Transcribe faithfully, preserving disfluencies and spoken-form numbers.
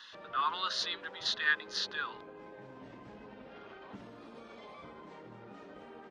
The Nautilus seemed to be standing still.